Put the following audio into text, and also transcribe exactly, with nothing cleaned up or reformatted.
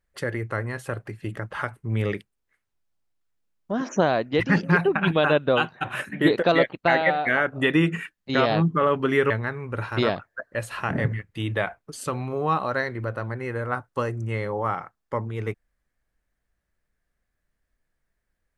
Ceritanya sertifikat hak milik. Masa? Jadi itu gimana dong? Ja- Itu Kalau ya kita, kaget kan. Jadi kamu iya, kalau beli rumah jangan berharap iya. ada S H M-nya. Tidak. Semua orang yang di Batam ini adalah penyewa, pemilik.